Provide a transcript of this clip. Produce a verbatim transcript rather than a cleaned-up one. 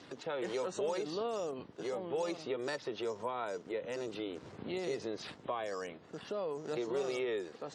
I tell you, your voice, love. your voice, love. your message, your vibe, your energy yeah. is inspiring. For sure. That's it really love. is. That's